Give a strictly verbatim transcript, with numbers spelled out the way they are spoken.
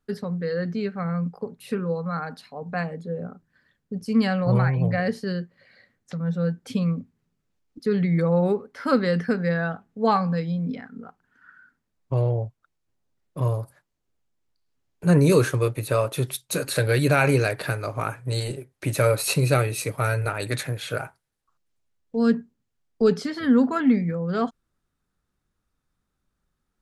会从别的地方过去罗马朝拜，这样。就今年罗马应哦，该是怎么说，挺就旅游特别特别旺的一年了。哦，哦，那你有什么比较，就这整个意大利来看的话，你比较倾向于喜欢哪一个城市啊？我我其实如果旅游的